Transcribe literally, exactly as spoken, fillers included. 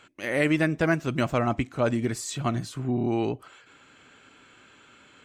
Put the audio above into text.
evidentemente dobbiamo fare una piccola digressione su